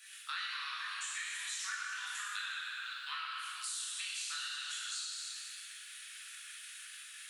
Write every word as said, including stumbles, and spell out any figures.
Wonderful, sweet sentences.